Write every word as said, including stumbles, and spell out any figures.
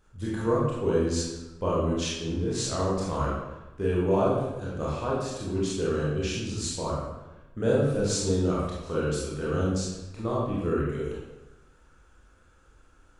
The corrupt ways by which in this our time they arrive at the height to which their ambitions aspire, manifestly enough declares that their ends cannot be very good.